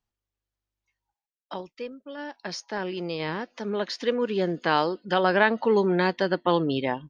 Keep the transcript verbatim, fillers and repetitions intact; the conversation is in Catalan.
El temple està alineat amb l'extrem oriental de la gran columnata de Palmira.